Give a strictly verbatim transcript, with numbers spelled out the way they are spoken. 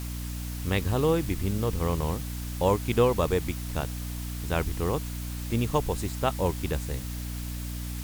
মেঘালয় বিভিন্ন ধৰণৰ অৰ্কিডৰ বাবে বিখ্যাত, যাৰ ভিতৰত তিনিশ পঁচিশটা অৰ্কিড আছে।